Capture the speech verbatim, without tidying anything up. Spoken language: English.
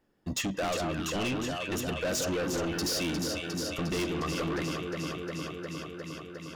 In two thousand twenty is the best we are going to see from David Montgomery.